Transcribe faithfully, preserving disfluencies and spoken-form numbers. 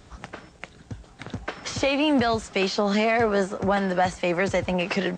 Shaving Bill's facial hair was one of the best favors I think it could have